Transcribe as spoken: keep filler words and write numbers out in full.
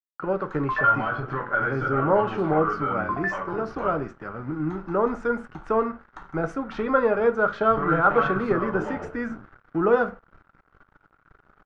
קרוא אותו כנישתי. זה הומור שהוא מאוד סוריאליסטי, לא סוריאליסטי, אבל נונסנס קיצון מהסוג שאם אני אראה את זה עכשיו לאבא שלי, יליד ה-שישים, הוא לא יב...